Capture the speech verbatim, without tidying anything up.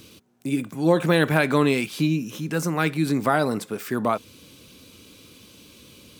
Lord Commander Patagonia, he, he doesn't like using violence, but Fearbot